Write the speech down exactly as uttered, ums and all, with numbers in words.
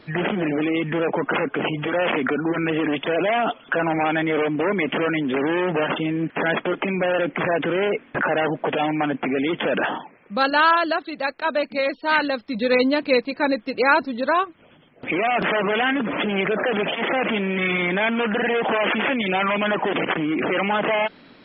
Dusi bilbilee dura kokka akkasii jira seegaluu wanna jedhu jechaadha. Kanumaan yeroo amboo meetroon hin jiru baasiin tiraanspoortiin baay'ee rakkisaa ture karaa kukkutaama manatti galee jechaadha. Balaa lafti dhaqqabe keessaa lafti jireenya keetii kan itti dhiyaatu jira? Yaa sabalaan itti dhaqqabe keessaatiin naannoo dirree kuwaasiisan naannoo mana kootiitti firmaataa